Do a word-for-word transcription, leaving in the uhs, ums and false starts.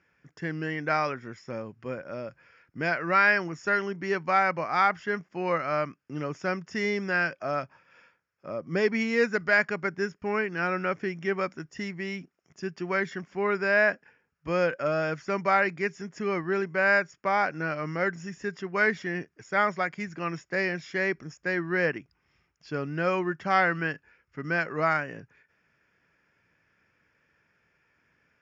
ten million dollars or so. But uh, Matt Ryan would certainly be a viable option for um, you know, some team that uh, uh, maybe he is a backup at this point, and I don't know if he can give up the T V situation for that. But uh, if somebody gets into a really bad spot in an emergency situation, it sounds like he's going to stay in shape and stay ready. So no retirement for Matt Ryan.